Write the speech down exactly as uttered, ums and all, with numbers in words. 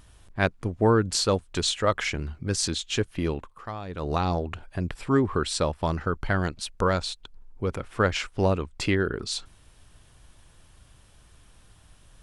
At the word self-destruction, Missus Chiffield cried aloud and threw herself on her parent's breast with a fresh flood of tears.